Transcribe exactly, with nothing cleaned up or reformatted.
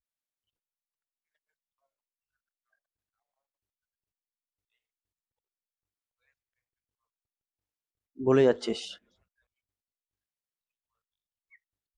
ভুলে যাচ্ছিস।